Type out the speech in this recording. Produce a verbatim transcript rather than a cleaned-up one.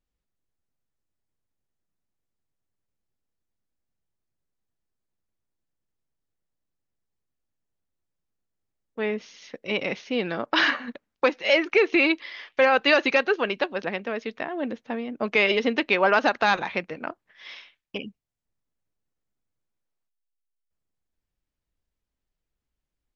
Pues eh, sí, ¿no? Pues es que sí, pero te digo, si cantas bonito, pues la gente va a decirte, ah, bueno, está bien. Aunque yo siento que igual vas a hartar a la gente, ¿no? Sí.